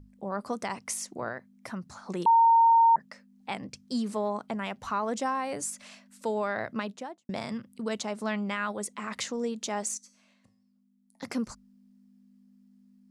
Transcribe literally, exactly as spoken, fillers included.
Oracle decks were complete and evil, and I apologize for my judgment, which I've learned now was actually just a complete